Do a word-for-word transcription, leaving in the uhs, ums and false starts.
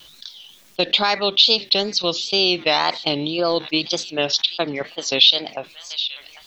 The tribal chieftains will see that and you'll be dismissed from your position of